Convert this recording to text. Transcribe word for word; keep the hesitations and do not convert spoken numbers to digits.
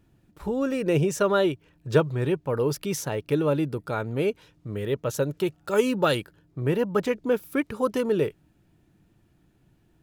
फूल ही नहीं समाई जब मेरे पड़ोस की साइकिल वाली दुकान में मेरे पसंद के कई बाइक मेरे बजट में फ़िट होते मिले।